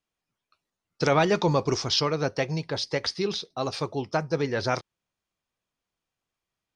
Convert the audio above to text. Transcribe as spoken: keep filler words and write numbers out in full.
Treballa com a professora de tècniques tèxtils a la Facultat de Belles Arts de Barcelona.